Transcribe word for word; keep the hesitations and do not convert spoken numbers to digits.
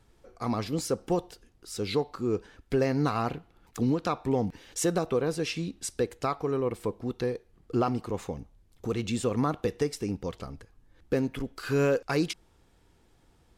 am ajuns să pot să joc plenar cu mult aplomb, se datorează și spectacolelor făcute la microfon, cu regizori mari pe texte importante. Pentru că aici